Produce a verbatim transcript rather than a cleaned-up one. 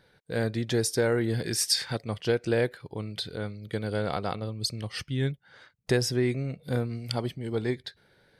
Äh, D J Starry ist, hat noch Jetlag und ähm, generell alle anderen müssen noch spielen. Deswegen ähm, habe ich mir überlegt,